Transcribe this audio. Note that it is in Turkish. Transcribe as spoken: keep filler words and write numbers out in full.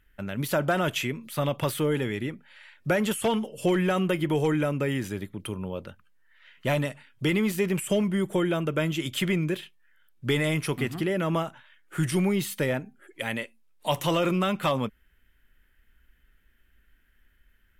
Misal ben açayım, sana pası öyle vereyim. Bence son Hollanda gibi Hollanda'yı izledik bu turnuvada. Yani benim izlediğim son büyük Hollanda bence iki bindir. Beni en çok etkileyen, hı hı. ama hücumu isteyen, yani atalarından kalma